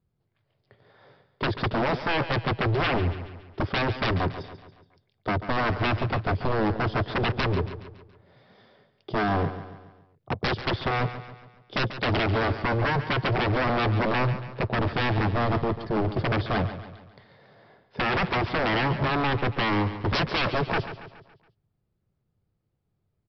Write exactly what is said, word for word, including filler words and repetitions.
Και ας ξεκινήσω από τον Τζόνι του Frank Frederick, το οποίο εκδόθηκε το χίλια εννιακόσια εξήντα πέντε και απέσπασε και το βραβείο Φόγκο και το βραβείο Νόμπελ, τα κορυφαία βραβεία για την επιστημονική φαντασία. Θεωρείται σήμερα ένα από τα δέκα